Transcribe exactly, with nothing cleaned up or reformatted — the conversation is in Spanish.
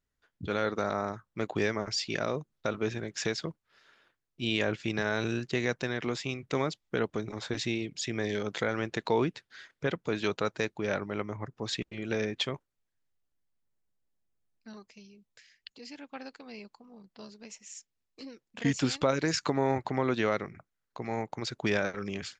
Yo la verdad me cuidé demasiado, tal vez en exceso, y al final llegué a tener los síntomas, pero pues no sé si, si me dio realmente COVID, pero pues yo traté de cuidarme lo mejor posible, de hecho. Ok, yo sí recuerdo que me dio como dos veces. ¿Y tus Recién, padres cómo, cómo lo llevaron? ¿Cómo, cómo se cuidaron y eso?